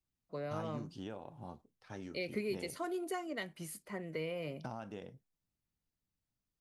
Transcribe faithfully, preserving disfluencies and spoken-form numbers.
다육이요? 어, 예, 다육이. 그게 이제 네. 선인장이랑 비슷한데, 아, 네.